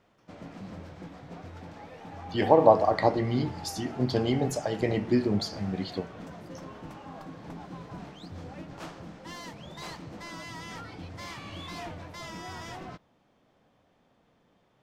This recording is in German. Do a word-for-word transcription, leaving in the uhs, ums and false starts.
Die Horvath-Akademie ist die unternehmenseigene Bildungseinrichtung.